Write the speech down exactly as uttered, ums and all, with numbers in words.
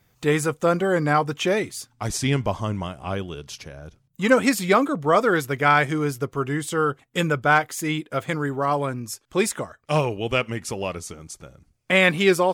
Days of Thunder and now The Chase. I see him behind my eyelids, Chad. You know, his younger brother is the guy who is the producer in the back seat of Henry Rollins' police car. Oh, well, that makes a lot of sense then. And he is also